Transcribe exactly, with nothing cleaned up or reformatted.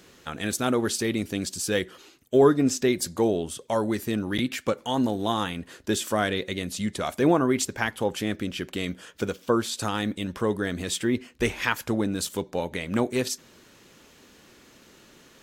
And it's not overstating things to say Oregon State's goals are within reach, but on the line this Friday against Utah. If they want to reach the Pac twelve championship game for the first time in program history, they have to win this football game. No ifs,